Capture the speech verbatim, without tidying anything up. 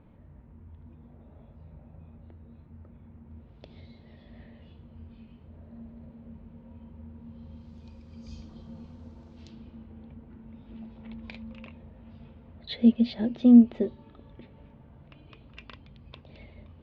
这一个小镜子，